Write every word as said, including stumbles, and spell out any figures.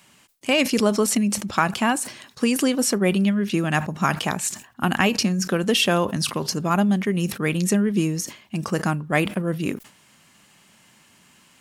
Hey, if you love listening to the podcast, please leave us a rating and review on Apple Podcasts. On iTunes, go to the show and scroll to the bottom underneath ratings and reviews and click on Write a Review.